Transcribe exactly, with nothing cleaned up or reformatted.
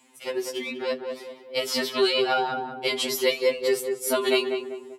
chemistry, but it's just really uh, interesting and just so many